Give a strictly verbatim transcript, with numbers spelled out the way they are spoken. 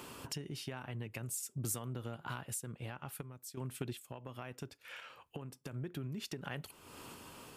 hatte ich ja eine ganz besondere A S M R-Affirmation für dich vorbereitet. Und damit du nicht den Eindruck